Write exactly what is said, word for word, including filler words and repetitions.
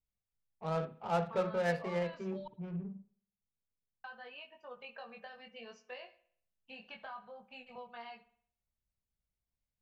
और आजकल तो हाँ ऐसे है और कि स्कूल हम्म हम्म, याद आई, एक छोटी कविता भी थी उस पे कि किताबों की वो महक।